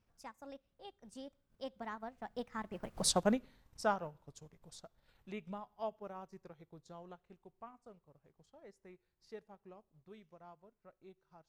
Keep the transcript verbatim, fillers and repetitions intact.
च्यासलले एक जित एक बराबर र एक हार बेहोरेको छ भने चार अङ्क जोडेको छ। लिगमा अपराजित रहेको जाउला खेलको पाँच अङ्क रहेको छ। यस्तै शेर्पा क्लब दुई बराबर र एक हार